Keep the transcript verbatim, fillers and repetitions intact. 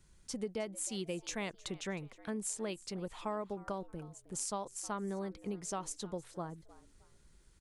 To the Dead Sea they tramped to drink, unslaked and with horrible gulpings, the salt, somnolent, inexhaustible flood.